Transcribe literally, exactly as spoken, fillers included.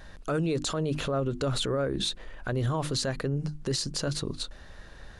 Only a tiny cloud of dust arose, and in half a second this had settled.